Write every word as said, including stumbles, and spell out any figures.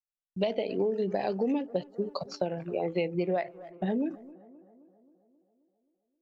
بدأ يقول بقى جُمل بس مكسّرة، يعني زي دلوقتي فاهمة؟